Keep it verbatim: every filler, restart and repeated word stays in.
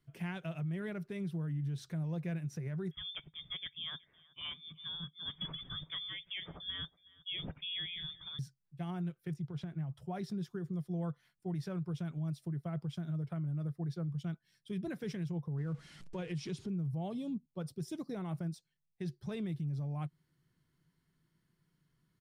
cat a myriad of things where you just kind of look at it and say everything. Gone fifty percent now, twice in his career from the floor, forty-seven percent once, forty-five percent another time, and another forty-seven percent. So he's been efficient his whole career, but it's just been the volume. But specifically on offense, his playmaking is a lot